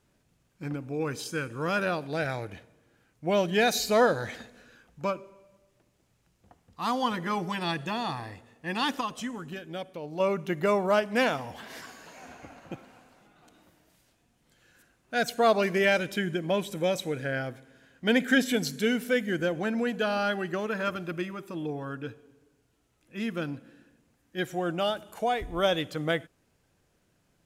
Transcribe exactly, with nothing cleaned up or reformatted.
And the boy said right out loud, "Well, yes, sir, but I want to go when I die, and I thought you were getting up the load to go right now." That's probably the attitude that most of us would have. Many Christians do figure that when we die, we go to heaven to be with the Lord, even if we're not quite ready to make